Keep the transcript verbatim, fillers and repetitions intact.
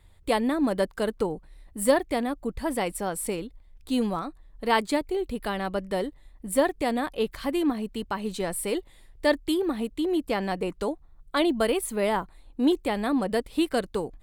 त्यांना मदत करतो जर त्यांना कुठं जायचं असेल किंवा राज्यातील ठिकाणाबद्दल जर त्यांना एखादी माहिती पाहिजे असेल तर ती माहिती मी त्यांना देतो आणि बरेच वेळा मी त्यांना मदतही करतो.